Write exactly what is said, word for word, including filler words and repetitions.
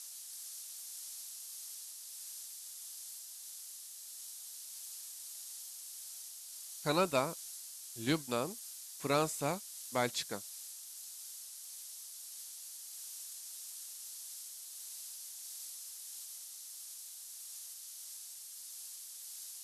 Kanada, Lübnan, Fransa, Belçika.